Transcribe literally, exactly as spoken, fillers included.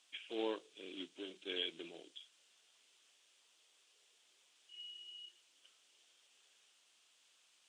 before uh, you print the, the mold.